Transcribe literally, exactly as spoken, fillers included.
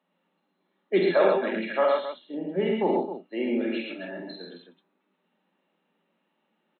It helped me trust in people, the Englishman answered.